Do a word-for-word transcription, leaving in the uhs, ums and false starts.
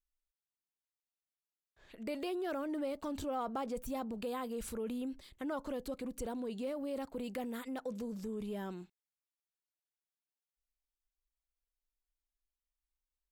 Ndindi Nyoro niwe controller wa budget ya mbunge ya gĩbũrũri na no akoretwo akĩrutĩra mũingĩ wĩra kũringana na ũthuthuria.